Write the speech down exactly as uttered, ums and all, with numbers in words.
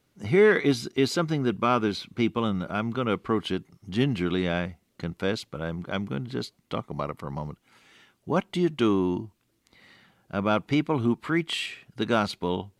Here is, is something that bothers people, and I'm going to approach it gingerly, I confess, but I'm I'm going to just talk about it for a moment. What do you do about people who preach the gospel